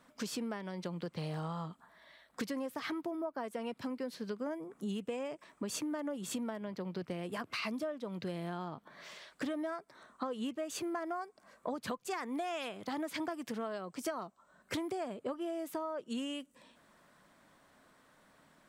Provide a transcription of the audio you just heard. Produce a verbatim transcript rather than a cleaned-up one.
구십만 원 정도 돼요. 그중에서 한부모 가정의 평균 소득은 이백십만 원, 이십만 원 정도 돼요. 약 반절 정도예요. 그러면 어, 이백십만 원? 어, 적지 않네 라는 생각이 들어요. 그죠? 그런데 여기에서 이